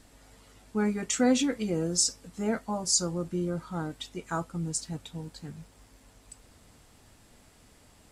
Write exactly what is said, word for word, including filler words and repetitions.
Where your treasure is, there also will be your heart, the alchemist had told him.